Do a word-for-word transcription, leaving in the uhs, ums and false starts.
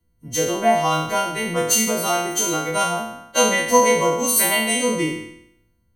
ਜਦੋਂ ਮੈਂ ਹਾਂਗਕਾਂਗ ਦੇ ਮੱਛੀ ਬਾਜ਼ਾਰ ਵਿੱਚੋਂ ਲੰਘਦਾ ਹਾਂ ਤਾਂ ਮੈਥੋਂ ਇਹ ਬਦਬੂ ਸਹਿਣ ਨਹੀਂ ਹੁੰਦੀ।